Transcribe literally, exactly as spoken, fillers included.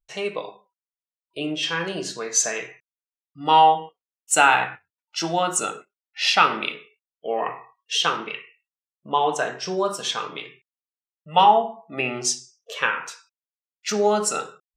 table. In Chinese we say 猫在桌子上面 or 上面。猫在桌子上面。猫 means cat. 桌子